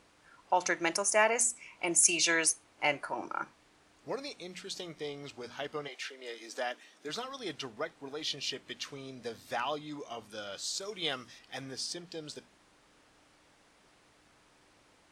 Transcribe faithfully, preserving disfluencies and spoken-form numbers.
altered mental status, and seizures and coma. One of the interesting things with hyponatremia is that there's not really a direct relationship between the value of the sodium and the symptoms that